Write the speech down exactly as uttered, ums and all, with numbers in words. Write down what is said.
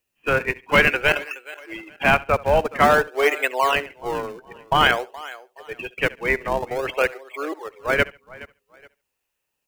So it's quite an event. We passed up all the cars waiting in line for miles, and they just kept waving all the motorcycles through, and right up, right up.